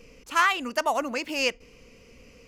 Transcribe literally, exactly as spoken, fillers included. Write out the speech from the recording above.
ใช่หนูจะบอกว่าหนูไม่ผิด